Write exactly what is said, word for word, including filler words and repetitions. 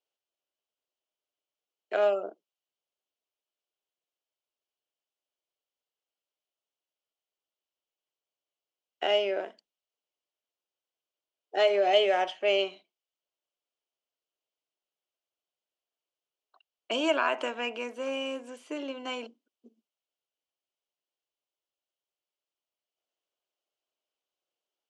آه. أيوه. أيوه، أيوه عارفاه. هي العتبة جزاز والسلم نيل.